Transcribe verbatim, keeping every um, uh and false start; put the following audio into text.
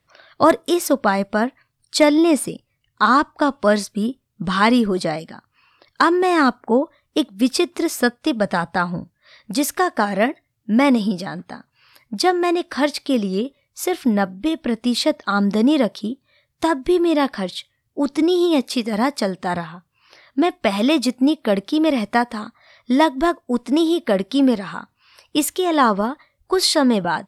और इस उपाय पर चलने से आपका पर्स भी भारी हो जाएगा। अब मैं आपको एक विचित्र सत्य बताता हूँ जिसका कारण मैं नहीं जानता। जब मैंने खर्च के लिए सिर्फ नब्बे प्रतिशत आमदनी रखी तब भी मेरा खर्च उतनी ही अच्छी तरह चलता रहा। मैं पहले जितनी कड़की में रहता था लगभग उतनी ही कड़की में रहा। इसके अलावा कुछ समय बाद